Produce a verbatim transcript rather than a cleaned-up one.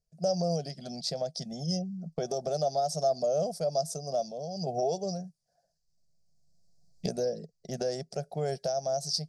na mão ali, que ele não tinha maquininha. Foi dobrando a massa na mão, foi amassando na mão, no rolo, né? E daí, e daí pra cortar a massa tinha